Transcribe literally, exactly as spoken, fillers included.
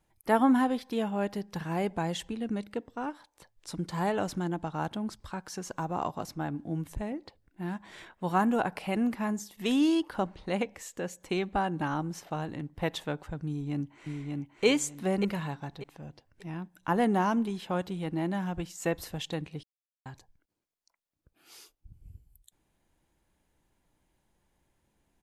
Darum habe ich dir heute drei Beispiele mitgebracht, zum Teil aus meiner Beratungspraxis, aber auch aus meinem Umfeld, ja, woran du erkennen kannst, wie komplex das Thema Namenswahl in Patchwork-Familien ist, wenn geheiratet wird. Ja. Alle Namen, die ich heute hier nenne, habe ich selbstverständlich gehört.